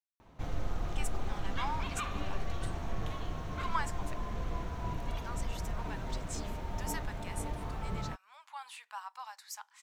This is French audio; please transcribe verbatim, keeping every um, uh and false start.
Qu'est-ce qu'on met en avant? Est-ce qu'on parle de tout? Comment est-ce qu'on fait? Et non, c'est justement bah, l'objectif de ce podcast, c'est de vous donner déjà mon point de vue par rapport à tout ça.